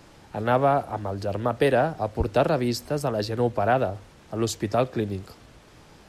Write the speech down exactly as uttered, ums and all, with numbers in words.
Anava amb el germà Pere a portar revistes a la gent operada, a l'Hospital Clínic.